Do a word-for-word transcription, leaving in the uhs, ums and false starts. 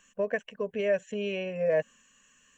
pocas que copié así,